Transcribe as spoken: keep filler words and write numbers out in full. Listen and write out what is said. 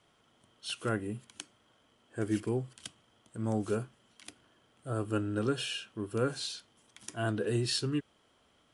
Scraggy, Heavy Ball, Emolga, uh, Vanillish, Reverse, and a Semi.